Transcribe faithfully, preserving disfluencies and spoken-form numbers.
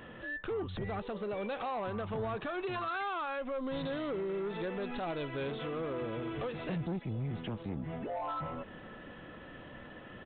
Cool, so we got ourselves a little net. Oh, enough for one. Cody alive from me news. Get me tired of this. Oh, it's set. Breaking news, just in.